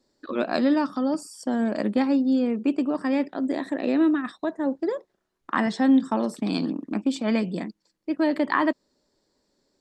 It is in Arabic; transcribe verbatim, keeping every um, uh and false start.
قال لها خلاص آه، ارجعي بيتك بقى، خليها تقضي اخر ايامها مع اخواتها وكده، علشان خلاص يعني مفيش علاج يعني. هي كانت قاعده